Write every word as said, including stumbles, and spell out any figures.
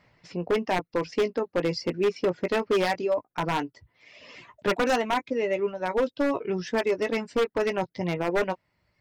cincuenta por ciento por el servicio ferroviario Avant. Recuerda además que desde el uno de agosto los usuarios de Renfe pueden obtener los bonos